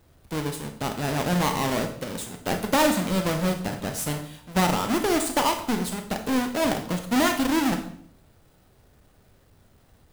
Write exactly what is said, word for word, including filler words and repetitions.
aktiivisuutta ja, ja oma-aloitteisuutta, että täysin ei voi heittäytyä sen varaan. Mitä jos sitä aktiivisuutta ei ole, koska kun nämäkin ryhmät